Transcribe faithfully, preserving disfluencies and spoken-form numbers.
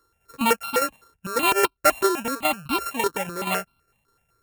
مجھے میری پسندیدہ گفٹ لے کر ملا۔